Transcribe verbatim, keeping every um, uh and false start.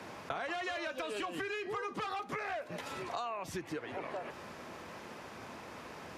Aïe aïe aïe, attention Philippe, le parapet. Ah, c'est terrible.